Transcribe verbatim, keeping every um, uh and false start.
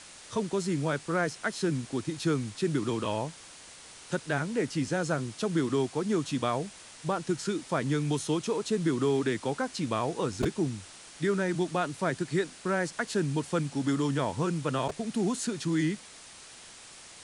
Không có gì ngoài price action của thị trường trên biểu đồ đó. Thật đáng để chỉ ra rằng trong biểu đồ có nhiều chỉ báo, bạn thực sự phải nhường một số chỗ trên biểu đồ để có các chỉ báo ở dưới cùng. Điều này buộc bạn phải thực hiện price action một phần của biểu đồ nhỏ hơn và nó cũng thu hút sự chú ý